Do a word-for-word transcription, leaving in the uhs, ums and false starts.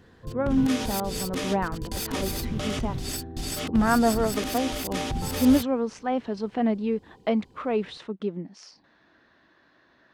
throwing himself on the ground as Hally's said, "Commander of the faithful, the miserable slave has offended you and craves forgiveness."